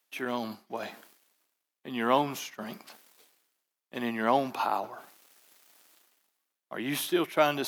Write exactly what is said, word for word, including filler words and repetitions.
your own way, in your own strength, and in your own power? Are you still trying to